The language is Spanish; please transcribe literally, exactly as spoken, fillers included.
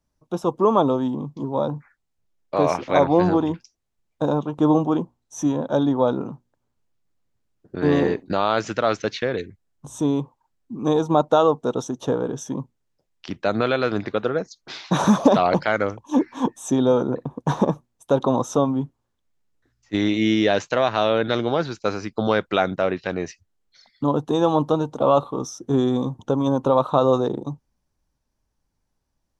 Peso Pluma lo vi igual. Pues Ah, a bueno, Peso Bunbury, Pluma. a Ricky Bunbury, sí, al igual. Eh, Eh, no, este trabajo está chévere. sí, es matado, pero sí chévere, sí. Quitándole las veinticuatro horas, está bacano. Sí, lo, lo- estar como zombie. Sí, ¿y has trabajado en algo más o estás así como de planta ahorita en ese? No, he tenido un montón de trabajos. Eh, también he trabajado de,